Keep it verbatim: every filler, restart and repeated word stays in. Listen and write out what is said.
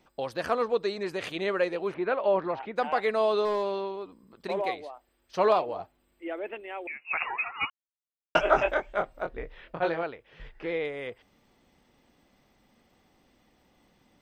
¿Os dejan los botellines de ginebra y de whisky y tal, o os los quitan para que no do... trinquéis? Solo agua. Solo agua. Y a veces ni agua. Vale, vale, vale. Que...